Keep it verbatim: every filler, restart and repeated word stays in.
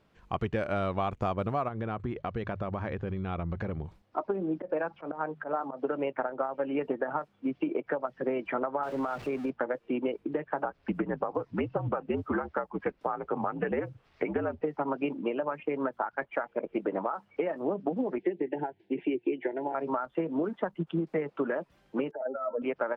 අපිට වාර්තා වෙනවා. රංගන අපි අපේ කතා බහ එතනින් ආරම්භ කරමු. අපි මීට පෙරත් සඳහන් කළා මధుර මේ තරඟාවලිය දෙදහස් විසි එක වසරේ ජනවාරි මාසයේදී පැවැත්වීමේ ඉඩකඩක් තිබෙන බව මේ සම්බන්ධයෙන් ශ්‍රී ලංකා ක්‍රිකට් පාලක මණ්ඩලය එංගලන්තයේ සමගින් නිල වශයෙන්ම සාකච්ඡා කර තිබෙනවා. ඒ අනුව බොහෝ විට දෙදහස් විසි එකේ ජනවාරි මාසයේ මුල් සති කිහිපය තුළ මේ තරඟාවලිය පැවැත්වීමේ